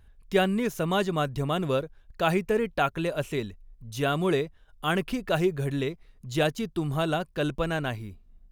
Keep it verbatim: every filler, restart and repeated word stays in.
त्यांनी समाजमाध्यमांवर काहीतरी टाकले असेल ज्यामुळे आणखी काही घडले ज्याची तुम्हाला कल्पना नाही.